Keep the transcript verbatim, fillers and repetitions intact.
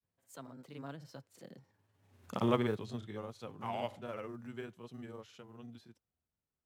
sammantrimmade så att... Alla vet vad som ska göras, även om ja. du, där, och du vet vad som görs, även om du sitter